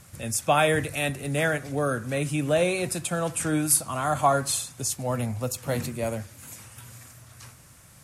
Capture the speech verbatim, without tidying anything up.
inspired and inerrant word. May he lay its eternal truths on our hearts this morning. Let's pray together.